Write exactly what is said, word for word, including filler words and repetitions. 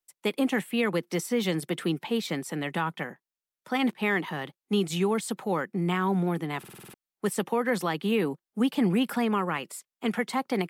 that interfere with decisions between patients and their doctor. Planned Parenthood needs your support now more than ever. With supporters like you, we can reclaim our rights and protect and